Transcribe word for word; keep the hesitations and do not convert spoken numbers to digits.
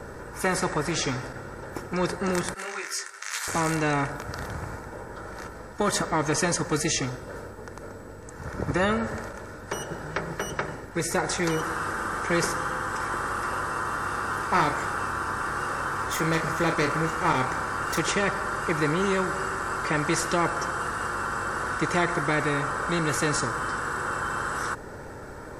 sensor position. Move, move, move it on the bottom of the sensor position. Then we start to press up to make the flatbed move up to check if the media can be stopped detected by the limit sensor.